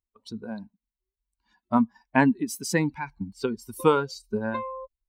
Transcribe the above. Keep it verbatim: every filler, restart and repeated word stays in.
up to there. Um, and it's the same pattern. So it's the first there,